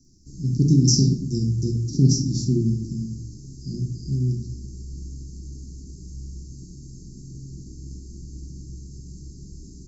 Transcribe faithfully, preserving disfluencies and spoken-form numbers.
And putting aside the, the trust issue in there, how, how would